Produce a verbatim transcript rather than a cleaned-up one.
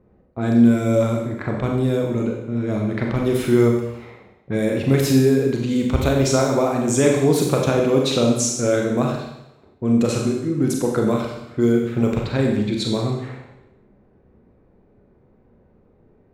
eine Kampagne oder äh, ja, eine Kampagne für, äh, ich möchte die Partei nicht sagen, aber eine sehr große Partei Deutschlands äh, gemacht. Und das hat mir übelst Bock gemacht, für, für eine Partei ein Video zu machen.